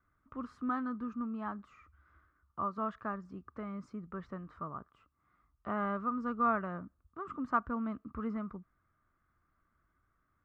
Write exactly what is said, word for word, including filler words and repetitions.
por semana dos nomeados aos Oscars e que têm sido bastante falados. Uh, vamos agora, vamos começar pelo menos, por exemplo,